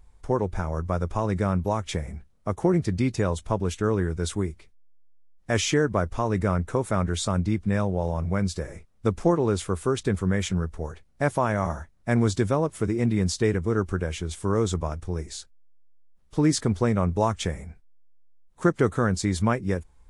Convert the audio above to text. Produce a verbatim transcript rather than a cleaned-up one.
portal powered by the Polygon blockchain, according to details published earlier this week. As shared by Polygon co-founder Sandeep Nailwal on Wednesday, the portal is for First Information Report, F I R, and was developed for the Indian state of Uttar Pradesh's Firozabad police. Police complaint on blockchain. Cryptocurrencies might yet